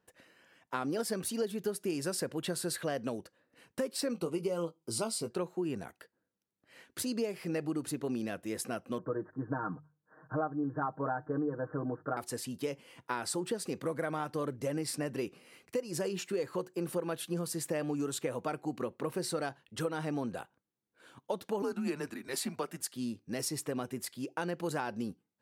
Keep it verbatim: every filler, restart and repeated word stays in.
A měl jsem příležitost jej zase po čase shlédnout. Teď jsem to viděl zase trochu jinak. Příběh nebudu připomínat, je snad notoricky znám. Hlavním záporákem je ve filmu správce sítě a současně programátor Dennis Nedry, který zajišťuje chod informačního systému Jurského parku pro profesora Johna Hammonda. Od pohledu je Nedry nesympatický, nesystematický a nepořádný.